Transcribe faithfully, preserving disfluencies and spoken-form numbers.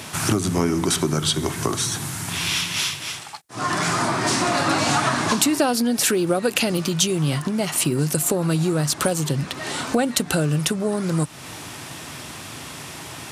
rozwoju gospodarczego w Polsce. In two thousand three, Robert Kennedy Junior, nephew of the former U S president, went to Poland to warn them of